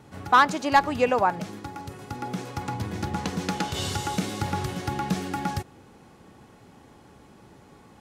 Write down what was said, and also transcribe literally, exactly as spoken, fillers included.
पांच जिल्लाకు yellow warning.